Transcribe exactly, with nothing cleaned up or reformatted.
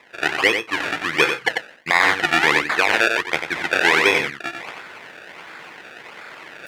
progetti di libertà, ma anche di realizzare e partecipare a eventi,